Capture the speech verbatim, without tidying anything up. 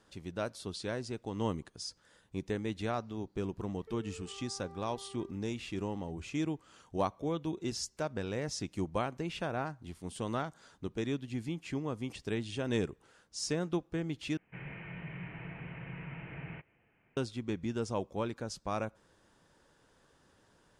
atividades sociais e econômicas. Intermediado pelo promotor de justiça Glaucio Ney Shiroma Oshiro, o acordo estabelece que o bar deixará de funcionar no período de vinte e um a vinte e três de janeiro, sendo permitidas de bebidas alcoólicas para